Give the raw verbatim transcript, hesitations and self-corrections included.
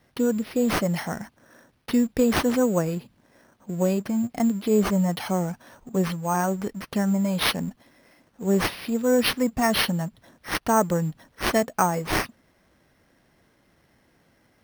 stood facing her, two paces away, waiting and gazing at her with wild determination, with feverishly passionate, stubborn, set eyes.